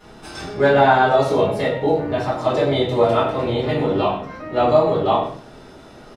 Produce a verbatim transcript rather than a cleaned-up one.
เวลาเราสวมเสร็จปุ๊บนะครับเขาจะมีตัวน็อตตรงนี้ให้หมุนล็อกเราก็หมุนล็อก